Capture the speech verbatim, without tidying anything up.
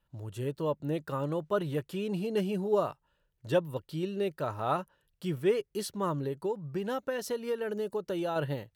मुझे तो अपने कानों पर यकीन ही नहीं हुआ जब वकील ने कहा कि वे इस मामले को बिना पैसे लिए लड़ने को तैयार हैं!